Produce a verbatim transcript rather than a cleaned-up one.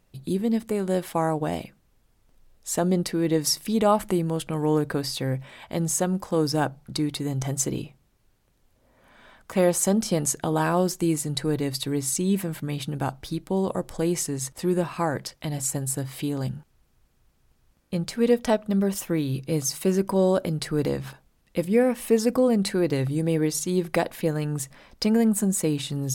even if they live far away. Some intuitives feed off the emotional roller coaster, and some close up due to the intensity. Clairsentience allows these intuitives to receive information about people or places through the heart and a sense of feeling. Intuitive type number three is physical intuitive. If you're a physical intuitive, you may receive gut feelings, tingling sensations,